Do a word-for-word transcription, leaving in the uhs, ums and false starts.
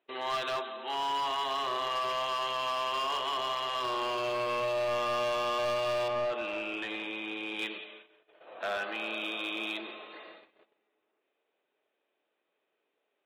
ولا الضالين آمين.